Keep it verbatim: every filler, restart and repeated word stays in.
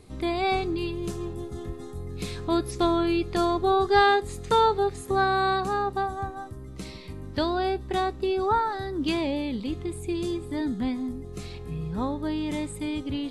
дени od svojito bogactvo vo sláva. Dole pratил ангелите си за мен и овай ресе грижа.